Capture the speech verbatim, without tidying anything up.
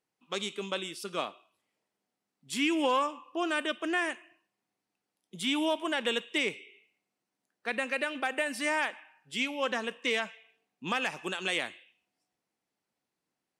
bagi kembali segar. Jiwa pun ada penat. Jiwa pun ada letih. Kadang-kadang badan sihat, jiwa dah letih ah. Malah aku nak melayan.